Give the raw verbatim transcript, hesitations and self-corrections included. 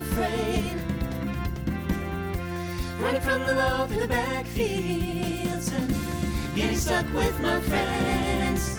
afraid. Running from the law through the backfields and getting stuck with my friends.